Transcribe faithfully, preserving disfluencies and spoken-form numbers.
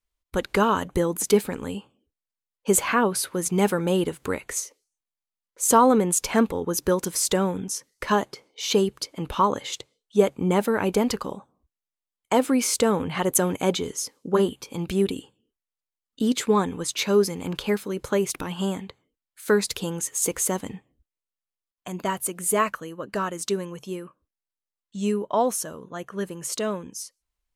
But God builds differently. His house was never made of bricks. Solomon's temple was built of stones, cut, shaped, and polished, yet never identical. Every stone had its own edges, weight, and beauty. Each one was chosen and carefully placed by hand. First Kings six seven. And that's exactly what God is doing with you. You also like living stones.